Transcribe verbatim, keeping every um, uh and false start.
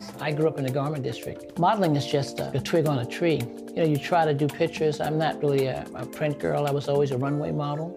I grew up in the garment district. Modeling is just a, a twig on a tree. You know, you try to do pictures. I'm not really a, a print girl. I was always a runway model.